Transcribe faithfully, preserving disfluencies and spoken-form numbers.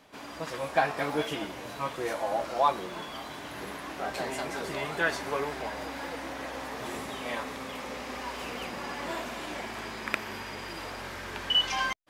我想讲干干不过去，我规个乌乌啊面。是应该是愈来愈寒。嘿啊。